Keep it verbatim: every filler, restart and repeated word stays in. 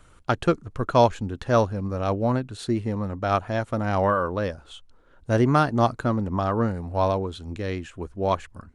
I took the precaution to tell him that I wanted to see him in about half an hour or less, that he might not come into my room while I was engaged with Washburn.